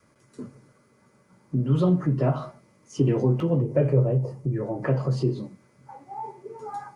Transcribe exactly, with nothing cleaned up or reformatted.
Douze ans plus tard, c'est le retour des Packerettes durant quatre saisons.